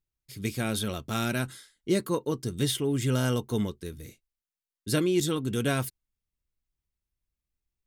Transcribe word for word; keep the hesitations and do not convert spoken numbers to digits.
Vycházela pára jako od vysloužilé lokomotivy. Zamířil k dodávce